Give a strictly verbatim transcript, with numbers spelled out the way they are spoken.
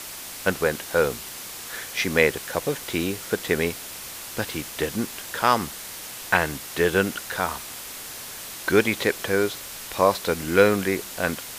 and went home. She made a cup of tea for Timmy, but he didn't come, and didn't come. Goody Tiptoes passed a lonely and